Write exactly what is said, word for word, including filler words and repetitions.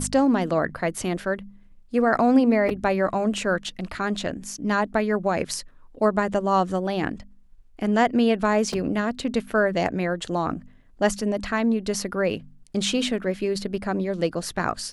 "Still, my lord," cried Sandford, "you are only married by your own church and conscience, not by your wife's or by the law of the land. And let me advise you not to defer that marriage long, lest in the time you disagree, and she should refuse to become your legal spouse."